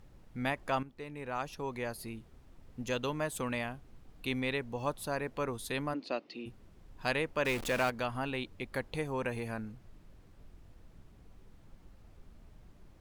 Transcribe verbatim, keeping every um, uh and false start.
ਮੈਂ ਕੰਮ 'ਤੇ ਨਿਰਾਸ਼ ਹੋ ਗਿਆ ਸੀ ਜਦੋਂ ਮੈਂ ਸੁਣਿਆ ਕਿ ਮੇਰੇ ਬਹੁਤ ਸਾਰੇ ਭਰੋਸੇਮੰਦ ਸਾਥੀ ਹਰੇ ਭਰੇ ਚਰਾਗਾਹਾਂ ਲਈ ਇਕੱਠੇ ਹੋ ਰਹੇ ਹਨ।